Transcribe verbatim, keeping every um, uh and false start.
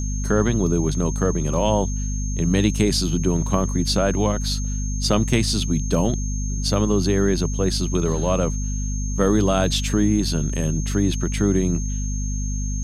curbing, where there was no curbing at all. In many cases, we're doing concrete sidewalks. Some cases we don't. And some of those areas are places where there are a lot of very large trees and, and trees protruding